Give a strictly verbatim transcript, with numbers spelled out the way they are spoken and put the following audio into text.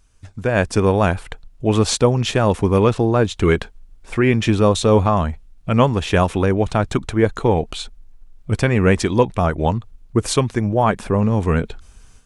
There to the left was a stone shelf with a little ledge to it, three inches or so high, and on the shelf lay what I took to be a corpse. At any rate it looked like one, with something white thrown over it.